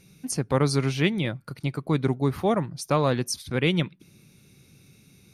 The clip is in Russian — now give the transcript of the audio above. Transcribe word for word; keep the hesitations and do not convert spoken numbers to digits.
Конференция по разоружению, как никакой другой форум, стала олицетворением